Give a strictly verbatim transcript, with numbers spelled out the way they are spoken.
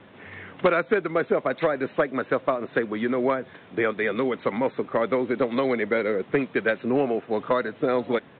But I said to myself, I tried to psych myself out and say, well, you know what? They'll, they'll know it's a muscle car. Those that don't know any better think that that's normal for a car that sounds like